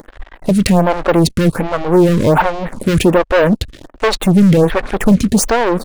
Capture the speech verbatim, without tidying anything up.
Every time anybody's broken on the wheel or hung, quartered or burnt, those two windows went for twenty pistoles.